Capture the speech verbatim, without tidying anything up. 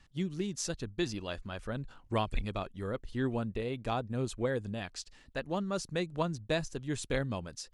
You lead such a busy life, my friend, romping about Europe, here one day, God knows where the next, that one must make one's best of your spare moments.